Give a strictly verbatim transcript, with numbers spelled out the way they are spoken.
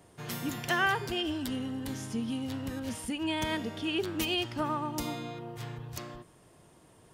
You got me used to you, singing to keep me calm.